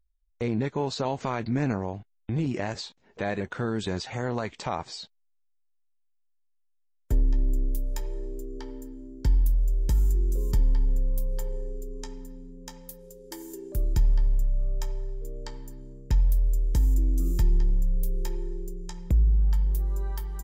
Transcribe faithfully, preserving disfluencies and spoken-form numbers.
A nickel sulfide mineral, N i S, that occurs as hair-like tufts.